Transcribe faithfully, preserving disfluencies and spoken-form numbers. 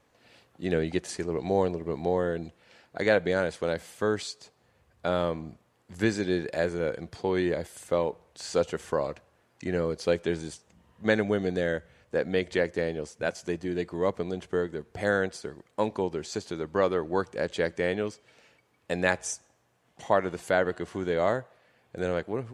you know, you get to see a little bit more and a little bit more. And I got to be honest, when I first um, visited as an employee, I felt such a fraud. You know, it's like there's this men and women there that make Jack Daniels. That's what they do. They grew up in Lynchburg. Their parents, their uncle, their sister, their brother worked at Jack Daniels. And that's part of the fabric of who they are. And then I'm like, what,